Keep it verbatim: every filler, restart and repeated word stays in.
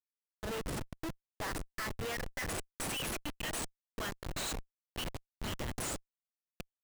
respuestas abiertas sísmicas cuando son distribuidas.